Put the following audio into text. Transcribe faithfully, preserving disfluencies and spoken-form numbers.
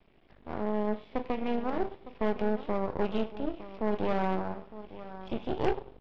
Uh, second level for the for O J T for their C C A.